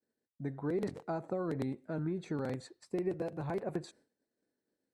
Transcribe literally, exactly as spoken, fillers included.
The greatest authority on meteorites stated that the height of its